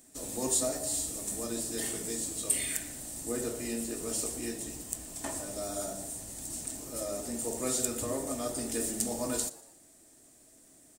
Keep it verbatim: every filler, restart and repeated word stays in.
on both sides on what is the expectations of greater P N G and rest of P N G. And uh, uh, I think for President Trump, nothing can be more honest